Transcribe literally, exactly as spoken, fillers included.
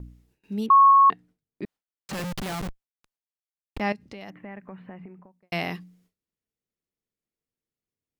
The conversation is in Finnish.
miten yhteisöt ja käyttäjät verkossa esim. Kokee